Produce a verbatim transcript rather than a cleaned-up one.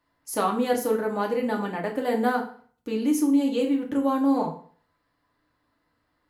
சாமியார் சொல்ற மாதிரி நாம நடக்கலன்னா பில்லி சூனியம் ஏவி விட்டுருவானோ?